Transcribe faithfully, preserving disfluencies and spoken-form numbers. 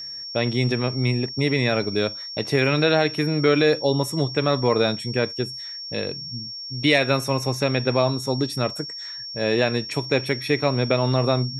Ben giyince millet niye beni yargılıyor? Ya çevremde de herkesin böyle olması muhtemel bu arada yani çünkü herkes e, bir yerden sonra sosyal medya bağımlısı olduğu için artık e, yani çok da yapacak bir şey kalmıyor. Ben onlardan